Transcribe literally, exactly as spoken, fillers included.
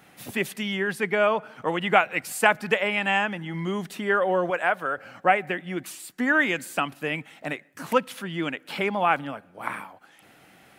fifty years ago, or when you got accepted to A and M and you moved here or whatever, right? There, you experienced something and it clicked for you and it came alive and you're like, wow.